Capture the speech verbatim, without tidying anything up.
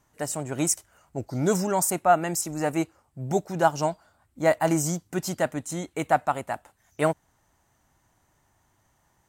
l'acceptation du risque. Donc ne vous lancez pas même si vous avez beaucoup d'argent. Allez-y petit à petit, étape par étape. Et on